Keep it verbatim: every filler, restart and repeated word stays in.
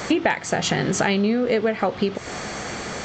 feedback sessions. I knew it would help people.